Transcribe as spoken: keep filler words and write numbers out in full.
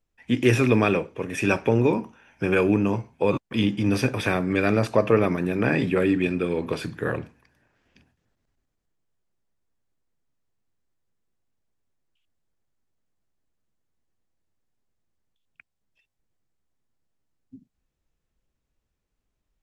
Y eso es lo malo, porque si la pongo, me veo uno, o, y, y no sé, o sea, me dan las cuatro de la mañana y yo ahí viendo Gossip Girl.